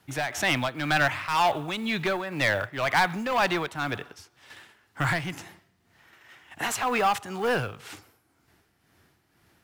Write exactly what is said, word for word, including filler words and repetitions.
exact same. Like no matter how, when you go in there, you're like, I have no idea what time it is, right? And that's how we often live.